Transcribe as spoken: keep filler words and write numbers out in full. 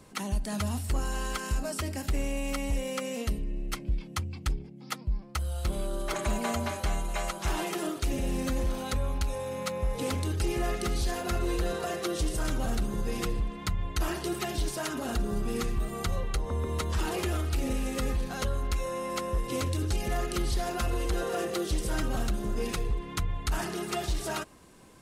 Kalata bafwa bose café. I don't care. Quem tu tira tu chama muito para tu chisangwa nube. Para tu fez chisangwa nube. I don't care. Quem tu tira tu chama muito para tu chisangwa nube. Para tu fez chisangwa